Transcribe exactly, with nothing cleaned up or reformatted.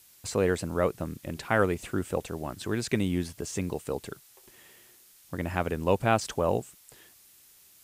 oscillators and route them entirely through filter one. So we're just going to use the single filter. We're going to have it in low pass twelve.